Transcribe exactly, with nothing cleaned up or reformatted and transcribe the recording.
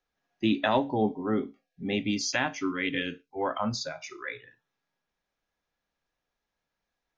The alkyl group may be saturated or unsaturated.